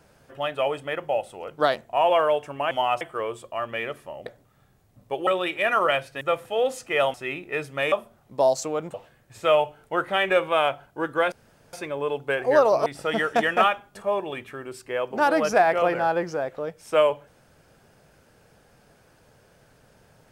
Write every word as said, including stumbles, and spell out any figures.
Airplanes always made of balsa wood. Right. All our ultra micros are made of foam. But really interesting, the full scale C is made of balsa wood. So we're kind of uh, regressing a little bit here. A little. So you're you're not totally true to scale, but not we'll exactly, let you go there. Not exactly. So.